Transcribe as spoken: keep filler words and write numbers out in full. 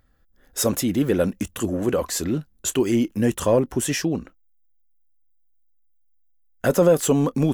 Samtidig vil den ytre hovedakselen stå i nøytral posisjon. Etter hvert som